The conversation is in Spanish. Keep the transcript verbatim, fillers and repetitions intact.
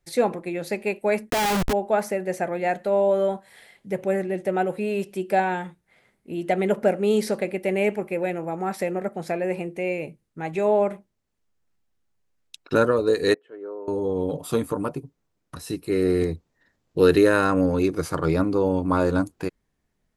porque yo sé que cuesta un poco hacer, desarrollar todo, después del del tema logística y también los permisos que hay que tener, porque bueno, vamos a hacernos responsables de gente mayor. Claro, de hecho yo soy informático, así que podríamos ir desarrollando más adelante